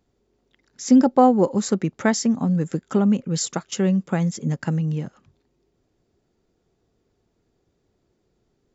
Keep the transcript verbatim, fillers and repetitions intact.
Singapore will also be pressing on with economic restructuring plans in the coming year